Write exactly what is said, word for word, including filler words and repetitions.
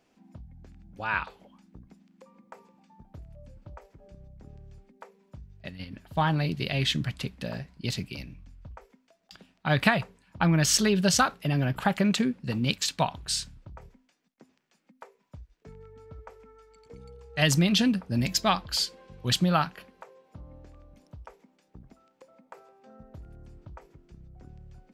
Wow. And then finally the Asian Protector yet again. Okay, I'm going to sleeve this up and I'm going to crack into the next box. As mentioned, the next box. Wish me luck.